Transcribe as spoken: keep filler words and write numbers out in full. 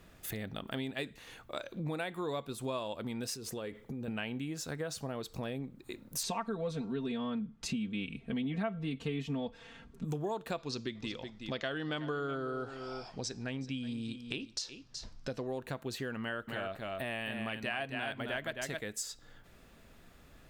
fandom. I mean, I uh, when I grew up as well, I mean, this is like the nineties, I guess, when I was playing, it, soccer wasn't really on T V. I mean, you'd have the occasional, the World Cup was a big deal. A big deal. Like I remember, I remember was it ninety-eight that the World Cup was here in America, America. And, and my dad, my dad, my dad got my dad tickets. Got